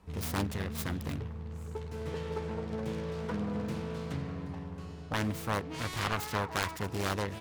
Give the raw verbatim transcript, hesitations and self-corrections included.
the center of something. One foot, a paddle stroke after the other,